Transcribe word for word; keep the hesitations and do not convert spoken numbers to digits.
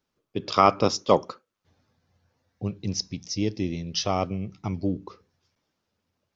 Betrat das Dock und inspizierte den Schaden am Bug.